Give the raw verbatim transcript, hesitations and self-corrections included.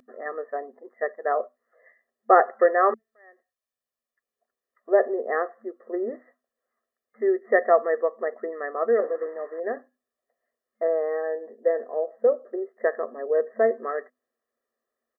on Amazon. You can check it out. But for now, my friend, let me ask you, please, to check out my book, My Queen, My Mother, A Living Novena. And then also, please check out my website, Marge.